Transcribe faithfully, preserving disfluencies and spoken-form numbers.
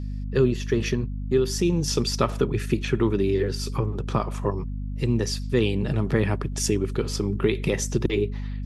illustration. You'll have seen some stuff that we've featured over the years on the platform in this vein, and I'm very happy to say we've got some great guests today